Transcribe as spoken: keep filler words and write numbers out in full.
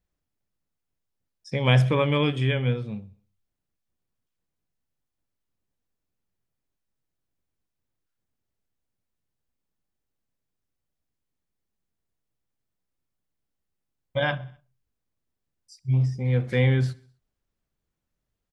Sim, mais pela melodia mesmo. É, sim, sim, eu tenho isso.